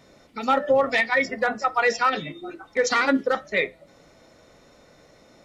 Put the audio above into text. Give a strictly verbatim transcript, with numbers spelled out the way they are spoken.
कमर तोड़ महंगाई से जनता परेशान है, किसान त्रस्त है।